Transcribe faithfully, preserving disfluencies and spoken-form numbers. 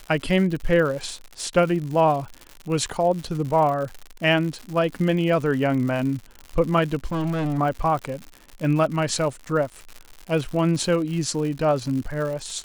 I came to Paris, studied law, was called to the bar, and, like many other young men, put my diploma in my pocket and let myself drift, as one so easily does in Paris.